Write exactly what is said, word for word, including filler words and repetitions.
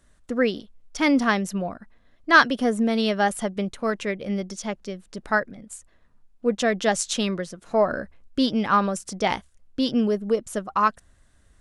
Three, ten times more. Not because many of us have been tortured in the detective departments, which are just chambers of horror, beaten almost to death, beaten with whips of ox.